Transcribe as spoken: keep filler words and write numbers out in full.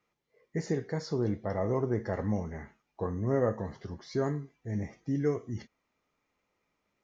Es el caso del Parador de Carmona, con nueva construcción en estilo hispano-suizo.